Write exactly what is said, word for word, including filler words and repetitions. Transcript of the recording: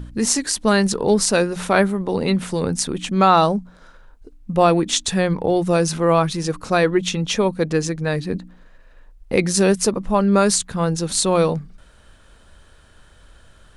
This explains also the favourable influence which marl, by which term all those varieties of clay rich in chalk are designated, exerts upon most kinds of soil.